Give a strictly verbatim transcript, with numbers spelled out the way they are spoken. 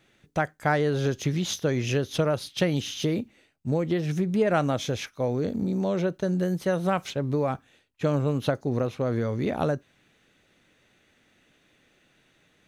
Taka jest rzeczywistość, że coraz częściej młodzież wybiera nasze szkoły, mimo że tendencja zawsze była ciążąca ku Wrocławiowi, ale